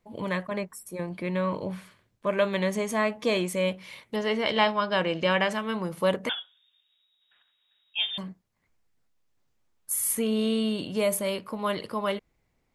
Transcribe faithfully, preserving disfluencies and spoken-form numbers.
una conexión que uno, uf, por lo menos esa que dice, no sé, si la de Juan Gabriel de Abrázame muy fuerte. Sí, y ese como el, como el